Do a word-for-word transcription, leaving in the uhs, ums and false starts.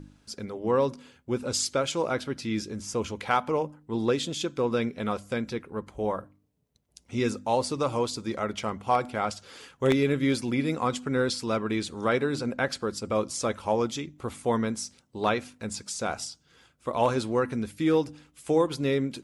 in the world with a special expertise in social capital, relationship building, and authentic rapport. He is also the host of the Art of Charm podcast, where he interviews leading entrepreneurs, celebrities, writers, and experts about psychology, performance, life, and success. For all his work in the field, Forbes named